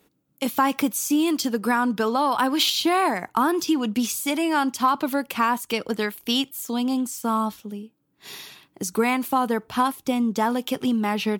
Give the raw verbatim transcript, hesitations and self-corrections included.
If I could see into the ground below, I was sure Auntie would be sitting on top of her casket with her feet swinging softly. As Grandfather puffed and delicately measured